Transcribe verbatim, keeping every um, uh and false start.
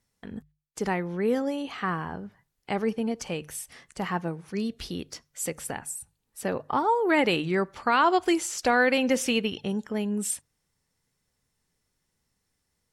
Did I really have everything it takes to have a repeat success? So already you're probably starting to see the inklings